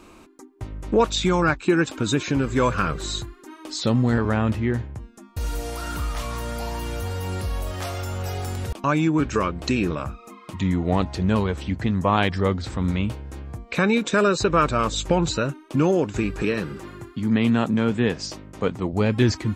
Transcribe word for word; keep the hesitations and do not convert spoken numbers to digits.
What's your accurate position of your house? Somewhere around here. Are you a drug dealer? Do you want to know if you can buy drugs from me? Can you tell us about our sponsor, NordVPN? You may not know this, but the web is completely